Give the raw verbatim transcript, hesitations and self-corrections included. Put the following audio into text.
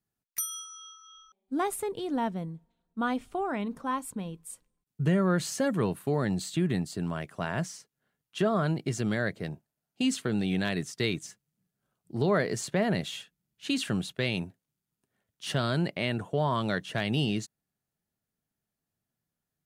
Lesson eleven. My foreign classmates. There are several foreign students in my class. John is American. He's from the United States. Laura is Spanish. She's from Spain. Chun and Huang are Chinese.